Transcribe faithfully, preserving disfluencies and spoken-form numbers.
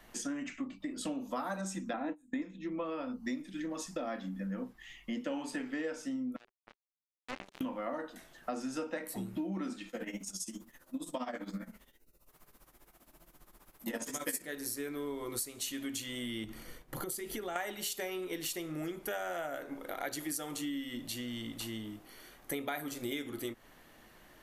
interessante porque tem, são várias cidades dentro de uma dentro de uma cidade, entendeu? Então você vê assim em Nova York, às vezes até culturas Sim. diferentes assim nos bairros, né? E essa Mas você quer dizer no, no sentido de... Porque eu sei que lá eles têm, eles têm muita... A divisão de, de, de... Tem bairro de negro, tem...